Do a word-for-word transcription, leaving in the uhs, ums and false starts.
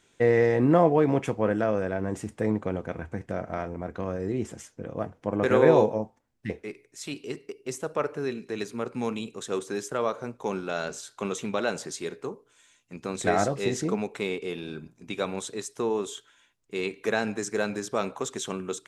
Eh, no voy mucho por el lado del análisis técnico en lo que respecta al mercado de divisas, pero bueno, por lo que veo, Pero o- sí. eh, sí, e- e- esta parte del, del smart money, o sea, ustedes trabajan con las, con los imbalances, ¿cierto? Entonces Claro, sí, es sí. como que el, digamos, estos eh, grandes, grandes bancos que son los